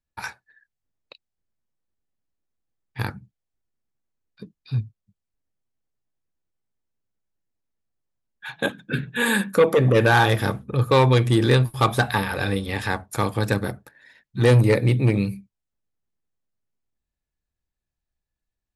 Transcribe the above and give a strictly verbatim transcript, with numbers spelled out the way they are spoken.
ครับก็เป็นไปได้ครับแล้วก็บางทีเรื่องความสะอาดอะไรเงี้ยครับเขาก็จะแบบเรื่องเยอะนิดนึง